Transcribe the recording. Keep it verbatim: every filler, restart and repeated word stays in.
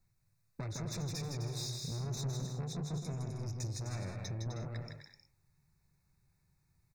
By switching teams, Morrison also fulfilled his desire to work.